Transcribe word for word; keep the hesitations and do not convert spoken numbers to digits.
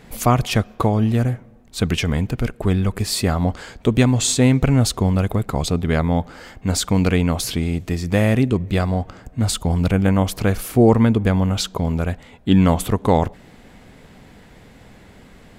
farci accogliere semplicemente per quello che siamo. Dobbiamo sempre nascondere qualcosa, dobbiamo nascondere i nostri desideri, dobbiamo nascondere le nostre forme, dobbiamo nascondere il nostro corpo.